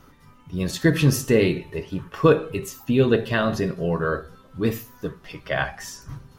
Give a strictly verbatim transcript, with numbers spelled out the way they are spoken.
The inscription stated that he put its field accounts in order with the pickaxe.